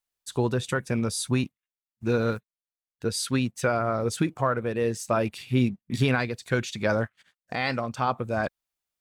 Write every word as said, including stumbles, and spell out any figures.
school district. And the sweet, the, the sweet, uh, the sweet part of it is like he, he and I get to coach together. And on top of that,